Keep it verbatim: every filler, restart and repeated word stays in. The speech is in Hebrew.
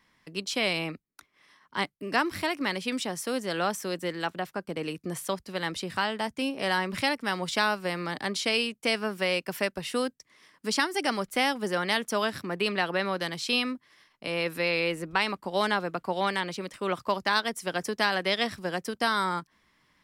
אגיד שגם חלק מהאנשים שעשו את זה, לא עשו את זה לאו דווקא כדי להתנסות ולהמשיך על דעתי, אלא הם חלק מהמושב, הם אנשי טבע וקפה פשוט, ושם זה גם עוצר, וזה עונה על צורך מדהים להרבה מאוד אנשים, וזה בא עם הקורונה, ובקורונה אנשים התחילו לחקור את הארץ, ורצו אותה על הדרך, ורצו אותה